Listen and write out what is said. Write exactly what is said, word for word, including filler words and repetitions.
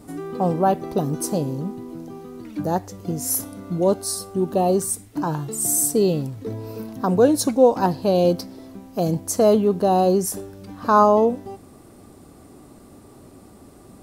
unripe plantain. That is what you guys are seeing. I'm going to go ahead and tell you guys how